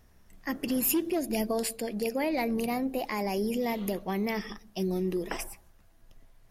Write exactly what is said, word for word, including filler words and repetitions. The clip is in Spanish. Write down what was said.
A principios de agosto llegó el almirante a la isla de Guanaja, en Honduras.